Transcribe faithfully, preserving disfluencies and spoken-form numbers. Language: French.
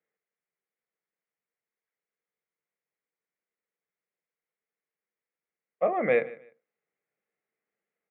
Ah ouais, mais